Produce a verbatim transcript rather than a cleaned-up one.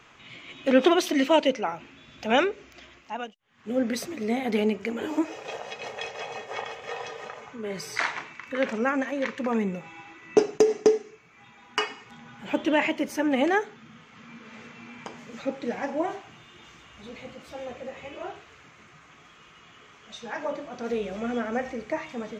الرطوبه بس اللي فيها تطلع. تمام. تعالى نقول بسم الله. ادي عين الجمل اهو، بس كده طلعنا اي رطوبه منه. نحط بقى حته سمنه هنا، نحط العجوه، عايزين حته سمنه كده حلوه عشان العجوه تبقى طريه، ومهما عملت الكحك ما